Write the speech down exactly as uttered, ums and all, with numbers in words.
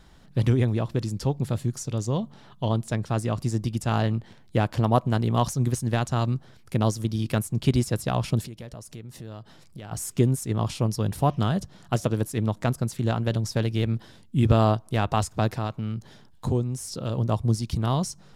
wenn du irgendwie auch über diesen Token verfügst oder so und dann quasi auch diese digitalen ja, Klamotten dann eben auch so einen gewissen Wert haben, genauso wie die ganzen Kiddies jetzt ja auch schon viel Geld ausgeben für ja, Skins eben auch schon so in Fortnite. Also ich glaube, da wird es eben noch ganz, ganz viele Anwendungsfälle geben über ja, Basketballkarten, Kunst äh, und auch Musik hinaus,